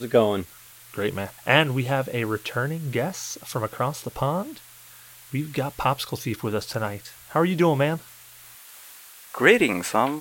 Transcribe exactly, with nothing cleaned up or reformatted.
How's it going? Great, man. And we have a returning guest from across the pond. We've got Popsicle Thief with us tonight. How are you doing, man? Greetings. I'm